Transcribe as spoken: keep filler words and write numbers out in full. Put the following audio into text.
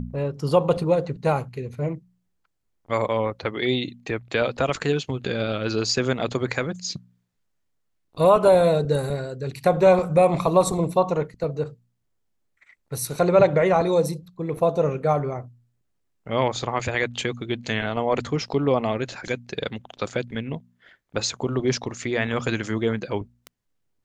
آه، تظبط الوقت بتاعك كده، فاهم؟ اه اه، طب ايه، طب تع- تعرف كتاب اسمه ذا سفن اتوميك هابتس؟ اه، ده ده ده الكتاب ده بقى مخلصه من فترة الكتاب ده. بس خلي بالك بعيد عليه، وازيد كل فترة ارجع له يعني. اه صراحة في حاجات شيقة جدا يعني، انا ما قريتهوش كله، انا قريت حاجات مقتطفات منه، بس كله بيشكر فيه يعني، واخد ريفيو جامد قوي.